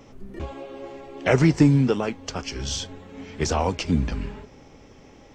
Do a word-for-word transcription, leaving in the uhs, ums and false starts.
Everything the light touches is our kingdom.